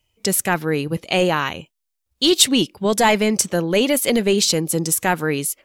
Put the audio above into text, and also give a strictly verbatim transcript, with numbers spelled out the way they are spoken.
discovery with A I. Each week, we'll dive into the latest innovations and discoveries